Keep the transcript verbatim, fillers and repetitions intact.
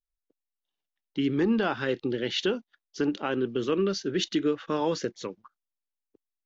Die Minderheitenrechte sind eine besonders wichtige Voraussetzung.